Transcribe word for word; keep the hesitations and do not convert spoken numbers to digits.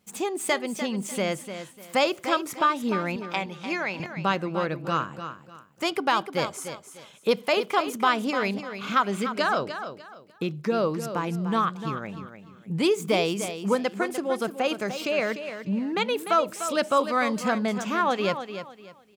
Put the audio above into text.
ten seventeen says, faith comes by hearing, and hearing by the word of God. Think about this. If faith comes by hearing, how does it go? It goes by not hearing. These days, when the principles of faith are shared, many folks slip over into a mentality of,